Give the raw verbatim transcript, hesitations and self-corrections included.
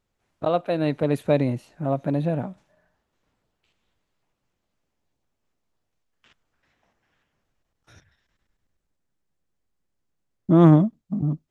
Vale a pena ir pela experiência. Vale a pena geral. Uhum, uhum.